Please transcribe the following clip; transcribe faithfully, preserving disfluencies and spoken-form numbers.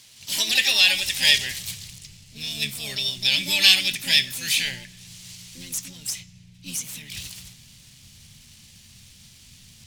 I'm gonna go at him with the Kraber. I'm gonna lean forward a little bit. I'm going at him with the Kraber, for sure. Rings close. Easy thirty.